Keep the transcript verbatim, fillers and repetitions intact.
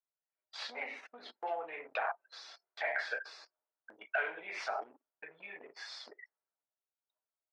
Smith was born in Dallas, Texas, and the only son of Eunice Smith.